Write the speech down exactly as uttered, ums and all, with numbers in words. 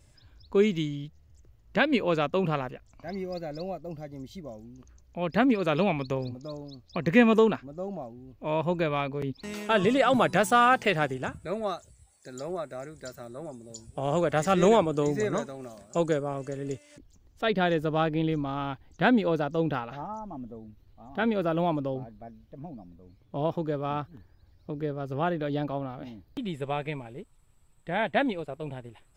ကိုကြီးဒီဓာတ်မြေဩဇာသုံးထားလားဗျဓာတ်မြေဩဇာလုံးဝသုံးထားခြင်းမရှိပါဘူးအော်ဓာတ်မြေဩဇာလုံးဝမသုံးမသုံးအော်တကယ်မသုံးလားမသုံးပါဘူးအော်ဟုတ်ကဲ့ပါကိုကြီးဟာလေးလေးအောက်မှာဓာတ်စားထည့်ထားသေးလားလုံးဝတလုံးဝဓာတ်ဓာတ်စားလုံးဝမသုံးအော်ဟုတ်ကဲ့ဓာတ်စားလုံးဝမသုံးဘူးနော်ဟုတ်ကဲ့ပါဟုတ်ကဲ့လေးလေးစိုက်ထားတဲ့စပါးကင်းလေးမှာဓာတ်မြေဩဇာသုံးထားလားဟာမှမသုံးဓာတ်မြေဩဇာလုံးဝမသုံးတမုံတော့မသုံးအော်ဟုတ်ကဲ့ပါဟုတ်ကဲ့ပါစပါးတွေတော့အရန်ကောင်းတာပဲဒီစပါးကင်းပါလေဒါကဓာတ်မြေဩဇာသုံးထားသေးလား